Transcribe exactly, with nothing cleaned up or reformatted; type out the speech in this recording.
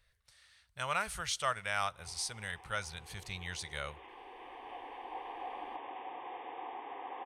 Now, when I first started out as a seminary president fifteen years ago,